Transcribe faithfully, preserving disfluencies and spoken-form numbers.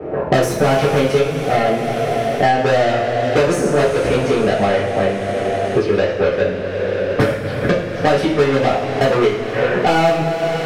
of splatter painting, um, and uh, yeah, this is like the painting that my, my Israelite boyfriend, why I keep bringing him up every week. Um,